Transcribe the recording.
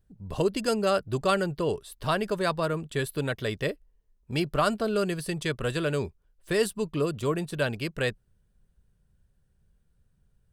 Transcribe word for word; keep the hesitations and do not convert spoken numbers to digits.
భౌతికంగా దుకాణంతో స్థానిక వ్యాపారం చేస్తున్నట్లయితే, మీ ప్రాంతంలో నివసించే ప్రజలను ఫేస్బుక్లో జోడించడానికి ప్రయత్నించండి.